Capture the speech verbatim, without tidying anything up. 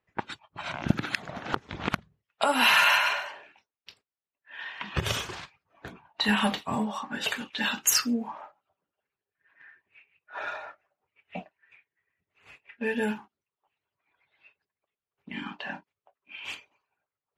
Der hat auch, aber ich glaube, der hat zu. Blöde. Ja, der.